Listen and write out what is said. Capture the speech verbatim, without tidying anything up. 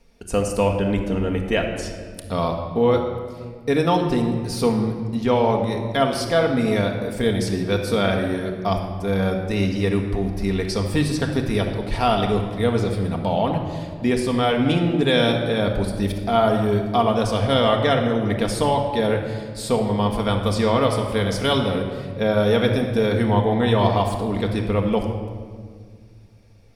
sedan starten nittonhundranittioett. Ja, och är det någonting som jag älskar med föreningslivet så är det ju att det ger upphov till liksom fysisk aktivitet och härliga upplevelser för mina barn. Det som är mindre eh, positivt är ju alla dessa högar med olika saker som man förväntas göra som föreningsförälder. Eh, jag vet inte hur många gånger jag har haft olika typer av lott